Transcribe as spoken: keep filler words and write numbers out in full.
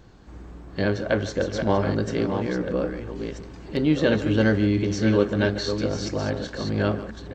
Yeah, I've just got it smaller on the table here, but and usually on a presenter view you can see what the next uh, slide is coming up.